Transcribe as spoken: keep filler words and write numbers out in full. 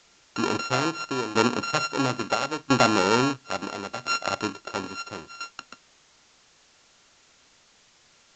Die entfernt stehenden und fast immer gegabelten Lamellen haben eine wachsartige Konsistenz.